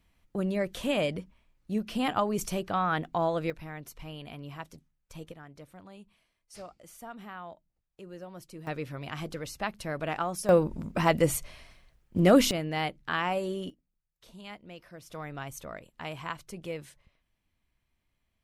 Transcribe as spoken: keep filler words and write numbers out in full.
when you're a kid, you can't always take on all of your parents' pain, and you have to take it on differently. So somehow it was almost too heavy for me. I had to respect her, but I also had this notion that I can't make her story my story. I have to give